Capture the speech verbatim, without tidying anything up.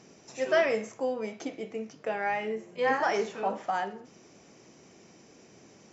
that time in school we keep eating chicken rice if not it's hor-fun